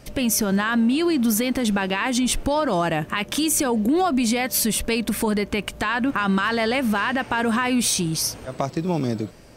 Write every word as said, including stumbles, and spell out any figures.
inspecionar mil e duzentas bagagens por hora. Aqui, se algum objeto suspeito for detectado, a mala é levada para o raio-x. A partir do momento